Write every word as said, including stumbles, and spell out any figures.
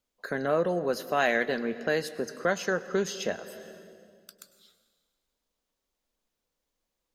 Kernodle was fired and replaced with Crusher Khrushchev.